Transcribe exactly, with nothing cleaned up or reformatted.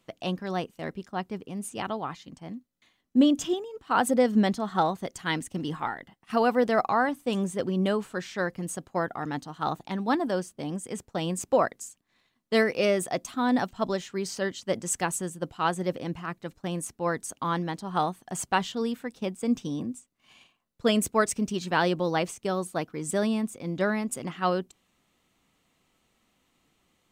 Anchor Light Therapy Collective in Seattle, Washington. Maintaining positive mental health at times can be hard. However, there are things that we know for sure can support our mental health, and one of those things is playing sports. There is a ton of published research that discusses the positive impact of playing sports on mental health, especially for kids and teens. Playing sports can teach valuable life skills like resilience, endurance, and how